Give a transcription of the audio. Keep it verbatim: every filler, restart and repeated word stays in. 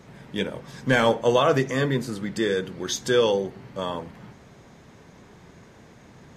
You know, now a lot of the ambiences we did were still um,